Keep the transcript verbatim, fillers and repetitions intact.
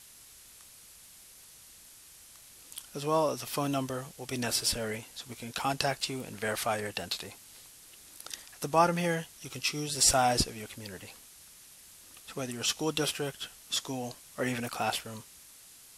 as well as a phone number will be necessary so we can contact you and verify your identity. At the bottom here, you can choose the size of your community. So whether you're a school district, school, or even a classroom,